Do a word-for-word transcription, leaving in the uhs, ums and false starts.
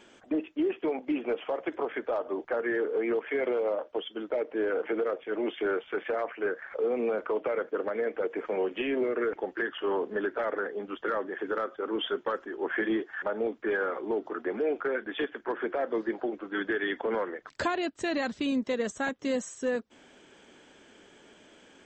Deci este un business foarte profitabil care îi oferă posibilitatea Federației Ruse să se afle în căutarea permanentă a tehnologiilor. Complexul militar industrial din Federația Rusă poate oferi mai multe locuri de muncă, deci este profitabil din punctul de vedere economic. Care țări ar fi interesate să